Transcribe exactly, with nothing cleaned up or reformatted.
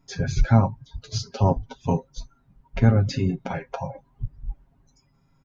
To escape to stop the vote, guaranteed by point.